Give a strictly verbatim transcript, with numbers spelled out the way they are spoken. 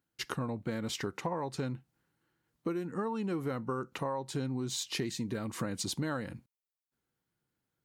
Colonel Bannister Tarleton, but in early November, Tarleton was chasing down Francis Marion.